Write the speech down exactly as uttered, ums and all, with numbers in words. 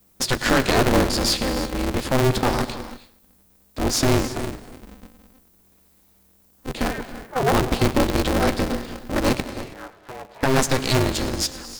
Mister Kirk Edwards is here with me. Before you talk, don't say anything. Okay. I want people to be directed where they can see fantastic images